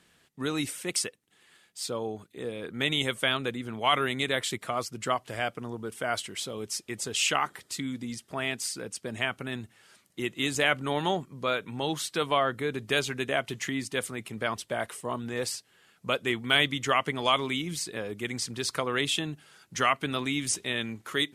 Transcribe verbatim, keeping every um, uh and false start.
really fix it. So uh, many have found that even watering it actually caused the drop to happen a little bit faster. So it's it's a shock to these plants that's been happening. It is abnormal, but most of our good desert-adapted trees definitely can bounce back from this. But they might be dropping a lot of leaves, uh, getting some discoloration, dropping the leaves and create